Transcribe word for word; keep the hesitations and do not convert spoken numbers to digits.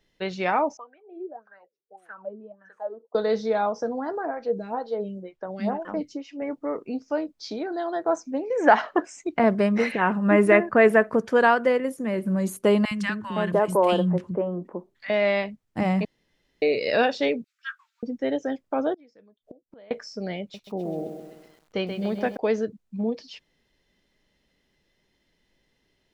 Colegial são meninas, né, tipo, São meninas. você tá no colegial, você não é maior de idade ainda, então é um Não. fetiche meio pro- infantil, né? Um negócio bem bizarro, assim. É bem bizarro, mas é coisa cultural deles mesmo. Isso daí não é de Não é agora, de faz agora, faz tempo. tempo. É, É. eu achei muito interessante por causa disso. É muito complexo, né? Tipo, tem muita coisa muito